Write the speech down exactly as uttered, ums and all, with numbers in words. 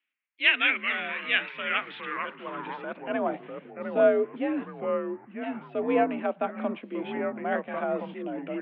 Yeah, no, uh, yeah, so that was stupid, what I just said. Anyway, so, yeah, so, yeah, so we only have that contribution. America has, you know,